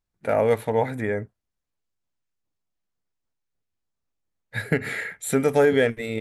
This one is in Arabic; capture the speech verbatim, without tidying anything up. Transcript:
تعرفها لوحدي يعني. بس انت طيب يعني،